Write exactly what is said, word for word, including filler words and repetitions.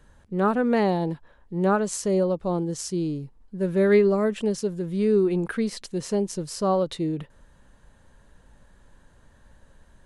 Not a man, not a sail upon the sea. The very largeness of the view increased the sense of solitude.